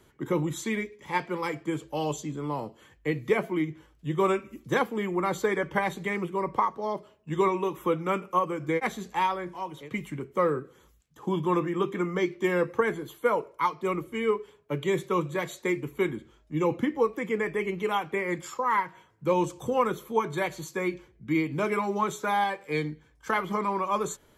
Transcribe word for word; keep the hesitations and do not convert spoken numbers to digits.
because we see it happen like this all season long. And definitely, you're going to, definitely, when I say that passing game is going to pop off, you're going to look for none other than Cassius Allen, August Petrie the third, who's going to be looking to make their presence felt out there on the field against those Jackson State defenders. You know, people are thinking that they can get out there and try those corners for Jackson State, be it Nugget on one side and Travis Hunter on the other side.